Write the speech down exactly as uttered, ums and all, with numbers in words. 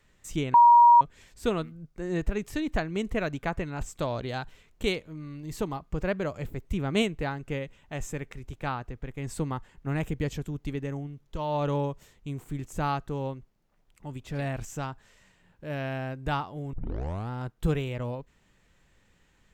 Siena. Sono eh, tradizioni talmente radicate nella storia che mh, insomma potrebbero effettivamente anche essere criticate, perché insomma non è che piace a tutti vedere un toro infilzato o viceversa eh, da un uh, torero.